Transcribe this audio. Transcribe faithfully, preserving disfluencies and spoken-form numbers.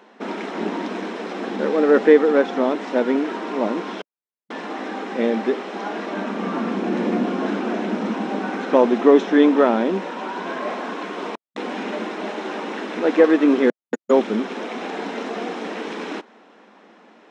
We're at one of our favorite restaurants having lunch, and it's called the Grocery and Grind. Like everything here, it's open.